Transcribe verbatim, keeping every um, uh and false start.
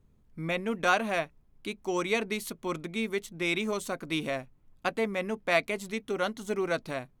ਮੈਨੂੰ ਡਰ ਹੈ ਕਿ ਕੋਰੀਅਰ ਦੀ ਸਪੁਰਦਗੀ ਵਿੱਚ ਦੇਰੀ ਹੋ ਸਕਦੀ ਹੈ, ਅਤੇ ਮੈਨੂੰ ਪੈਕੇਜ ਦੀ ਤੁਰੰਤ ਜ਼ਰੂਰਤ ਹੈ।